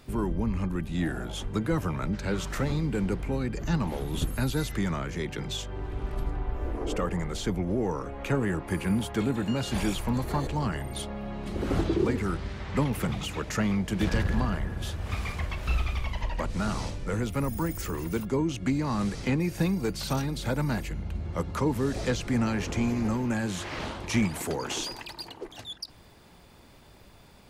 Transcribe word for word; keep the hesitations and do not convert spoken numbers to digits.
For one hundred years, the government has trained and deployed animals as espionage agents. Starting in the Civil War, carrier pigeons delivered messages from the front lines. Later, dolphins were trained to detect mines. But now, there has been a breakthrough that goes beyond anything that science had imagined. A covert espionage team known as G-Force.